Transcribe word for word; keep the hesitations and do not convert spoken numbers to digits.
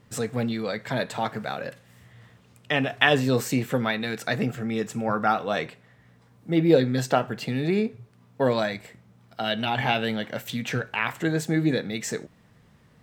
It's like when you like kind of talk about it. And as you'll see from my notes, I think for me it's more about like maybe like missed opportunity or like uh, not having like a future after this movie that makes it